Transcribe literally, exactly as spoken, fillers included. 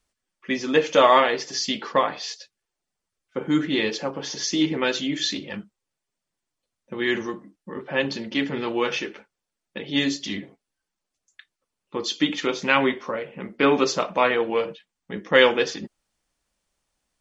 Please lift our eyes to see Christ for who he is. Help us to see him as you see him, that we would re- repent and give him the worship that he is due. Lord, speak to us now, we pray, and build us up by your word. We pray all this in